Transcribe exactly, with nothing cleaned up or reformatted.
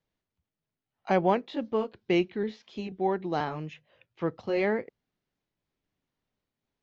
I want to book Baker's Keyboard Lounge for Claire